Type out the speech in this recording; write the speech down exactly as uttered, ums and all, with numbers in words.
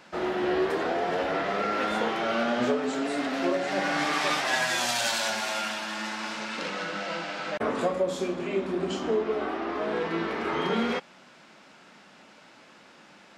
Het gat was drieëntwintig seconden.